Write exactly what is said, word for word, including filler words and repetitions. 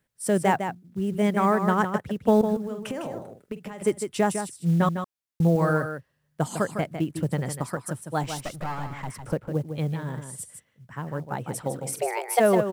so that, that we then are not the people who will kill, because it's just not more the heart that beats within us, the hearts of flesh that God has put within us, empowered by His Holy Spirit. So